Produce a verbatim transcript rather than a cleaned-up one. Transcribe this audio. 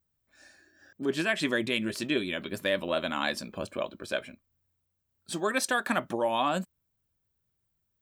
Which is actually very dangerous to do, you know, because they have eleven eyes and plus twelve to perception. So we're going to start kind of broad.